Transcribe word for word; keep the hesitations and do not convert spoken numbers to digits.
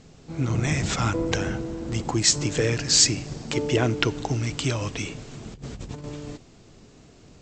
Non è fatta di questi versi che pianto come chiodi.